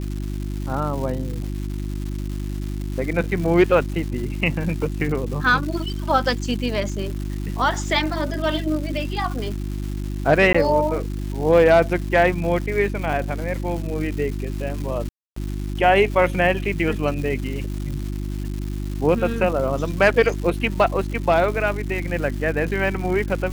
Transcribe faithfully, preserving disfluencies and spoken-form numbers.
हाँ वही। लेकिन उसकी मूवी तो अच्छी थी कुछ भी बोलो। हाँ मूवी तो बहुत अच्छी थी वैसे। और सैम बहादुर वाली मूवी देखी आपने? अरे वो वो तो, वो यार तो क्या ही मोटिवेशन आया था ना मेरे को मूवी देख के, सैम बहुत, क्या ही पर्सनैलिटी थी उस बंदे की। बहुत अच्छा हम्म लगा, मतलब मैं फिर उसकी बा, उसकी बायोग्राफी देखने लग गया जैसे मैंने मूवी खत्म